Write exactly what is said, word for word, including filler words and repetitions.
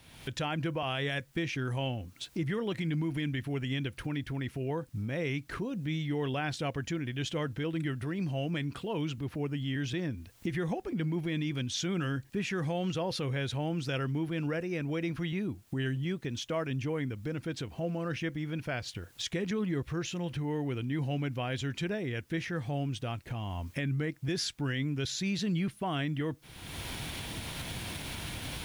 The time to buy at Fisher Homes. If you're looking to move in before the end of twenty twenty-four, May could be your last opportunity to start building your dream home and close before the year's end. If you're hoping to move in even sooner, Fisher Homes also has homes that are move-in ready and waiting for you, where you can start enjoying the benefits of homeownership even faster. Schedule your personal tour with a new home advisor today at fisher homes dot com and make this spring the season you find your